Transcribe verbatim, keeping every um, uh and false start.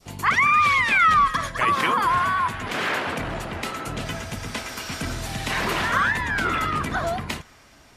Kaixo?